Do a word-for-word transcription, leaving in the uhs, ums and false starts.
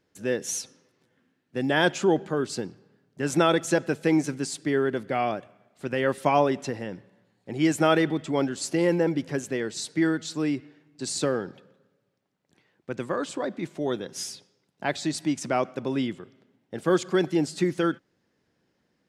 this: the natural person does not accept the things of the Spirit of God, for they are folly to him, and he is not able to understand them because they are spiritually discerned. But the verse right before this actually speaks about the believer. In First Corinthians two thirteen,